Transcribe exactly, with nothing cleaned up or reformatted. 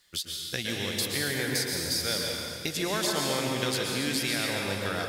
that you will experience in the sim. If you are someone who doesn't use the add-on linker app